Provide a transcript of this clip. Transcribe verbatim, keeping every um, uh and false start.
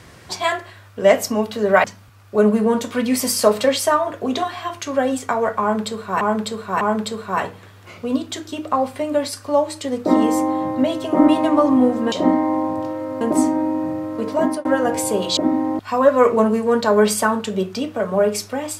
hand, let's move to the right. When we want to produce a softer sound, we don't have to raise our arm too high, arm too high, arm too high. We need to keep our fingers close to the keys, making minimal movement with lots of relaxation. However, when we want our sound to be deeper, more expressive,